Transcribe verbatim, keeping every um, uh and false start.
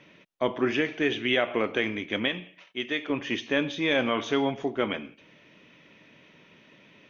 El projecte és viable tècnicament i té consistència en el seu enfocament.